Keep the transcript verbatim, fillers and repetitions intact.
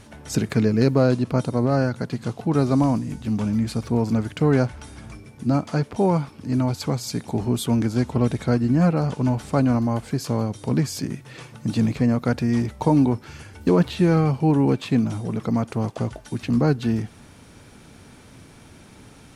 Serikali ya Labour yajipata pabaya katika kura za maoni jimboni New South Wales na Victoria, na I P O A ina wasiwasi kuhusu ongezeko la utekaji nyara unaofanywa na maafisa wa polisi nchini Kenya, wakati Kongo yawachia huru wa China waliokamatwa kwa uchimbaji